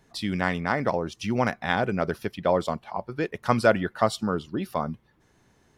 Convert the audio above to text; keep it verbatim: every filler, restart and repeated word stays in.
to ninety-nine dollars. Do you want to add another fifty dollars on top of it? It comes out of your customer's refund.